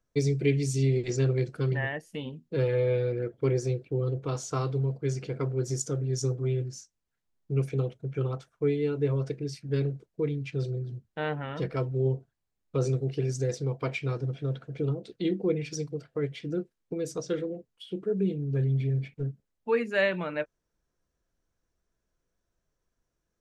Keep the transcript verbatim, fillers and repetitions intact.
imprevisíveis, né, no meio do caminho. É, sim. É, por exemplo, ano passado, uma coisa que acabou desestabilizando eles no final do campeonato foi a derrota que eles tiveram pro Corinthians mesmo, que Aham. acabou fazendo com que eles dessem uma patinada no final do campeonato e o Corinthians, em contrapartida, começasse a jogar super bem dali em diante, né? Pois é, mano. É